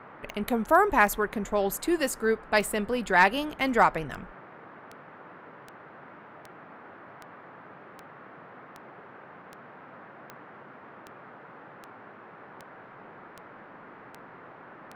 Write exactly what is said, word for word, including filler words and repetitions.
and confirm password controls to this group by simply dragging and dropping them.